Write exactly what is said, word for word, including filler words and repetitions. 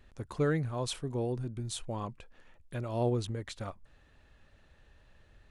The clearinghouse for gold had been swamped, and all was mixed up.